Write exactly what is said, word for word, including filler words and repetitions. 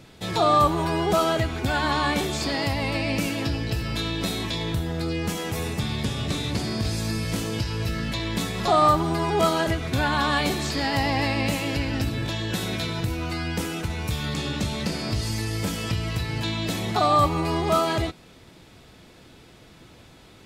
Oh, what a crying shame. Oh, what a crying shame. Oh, what a